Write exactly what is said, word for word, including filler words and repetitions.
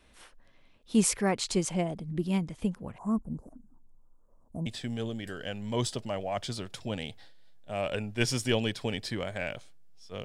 He scratched his head and began to think what happened to him. twenty-two millimeter, and most of my watches are twenty, uh, and this is the only twenty-two I have.